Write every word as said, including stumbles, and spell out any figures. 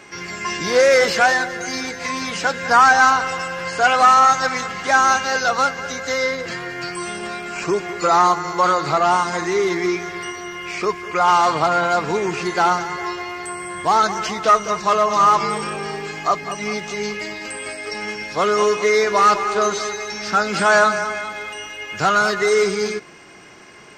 ये शयन्ति श्रद्धया सर्वान् विद्यान् लभन्ति ते शुक्लाम्बरधरां देवी शुक्लाभरणभूषितां वाञ्छितं फलमाप्नोति फलोके मात्र संशयं धनदेहि